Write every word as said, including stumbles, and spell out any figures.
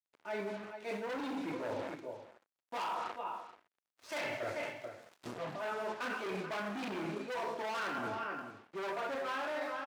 è nonifico, fa, fa, sempre, sempre. Lo fanno anche i bambini di otto anni, glielo fate fare